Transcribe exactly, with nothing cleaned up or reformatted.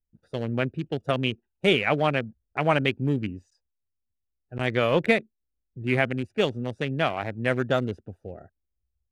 So when when people tell me, "Hey, I wanna I wanna make movies," and I go, "Okay, do you have any skills?" And they'll say, "No, I have never done this before."